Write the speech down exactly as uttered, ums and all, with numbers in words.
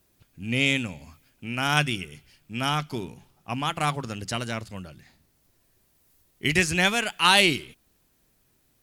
నేను, నాది, నాకు, ఆ మాట రాకూడదండి, చాలా జాగ్రత్తగా ఉండాలి. It is never I.